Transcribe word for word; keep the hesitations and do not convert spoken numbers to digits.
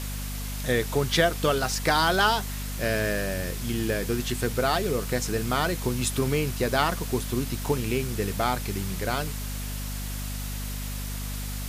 eh, concerto alla Scala eh, il dodici febbraio, l'Orchestra del Mare con gli strumenti ad arco costruiti con i legni delle barche dei migranti.